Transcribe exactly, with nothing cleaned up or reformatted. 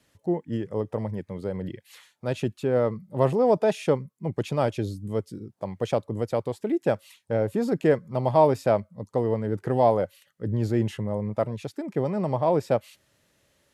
і електромагнітну взаємодію. Значить, важливо те, що, ну, починаючи з двадцятого, там, початку ХХ століття, фізики намагалися, от коли вони відкривали одні за іншими елементарні частинки, вони намагалися